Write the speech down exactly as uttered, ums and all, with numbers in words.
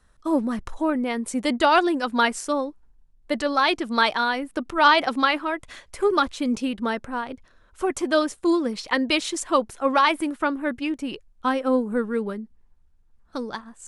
Oh, my poor Nancy, the darling of my soul, the delight of my eyes, the pride of my heart, too much indeed my pride, for to those foolish, ambitious hopes arising from her beauty I owe her ruin. Alas!